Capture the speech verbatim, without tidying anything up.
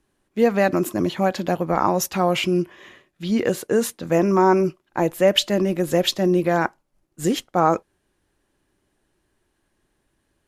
Wir werden uns nämlich heute darüber austauschen, wie es ist, wenn man als Selbstständige, Selbstständiger sichtbar